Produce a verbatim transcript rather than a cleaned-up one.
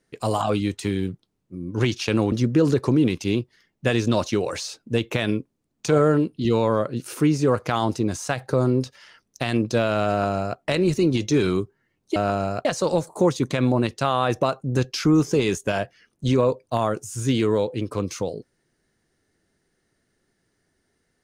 allow you to reach and own. You build a community that is not yours. They can turn your, freeze your account in a second, and uh, anything you do, uh, yeah, so of course you can monetize, but the truth is that you are zero in control.